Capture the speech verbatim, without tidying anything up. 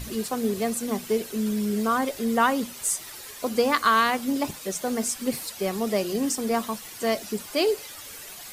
i familien som heter Lunar Light. Og det er den letteste og mest luftige modellen som de har hatt hittil.